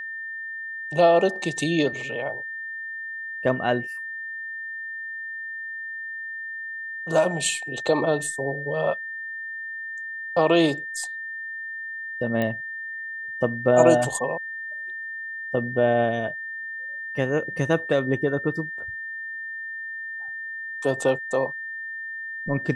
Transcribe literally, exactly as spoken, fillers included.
لا، قريت كتير يعني. كم ألف؟ لا، مش مش كام ألف هو. قريت. تمام. طب قريته خلاص. طب كت- كتبت قبل كده كتب؟ كتبته. ممكن